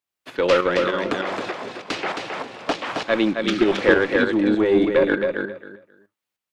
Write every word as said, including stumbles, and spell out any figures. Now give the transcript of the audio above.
filler right now. Right now. Having ego parrot is way better.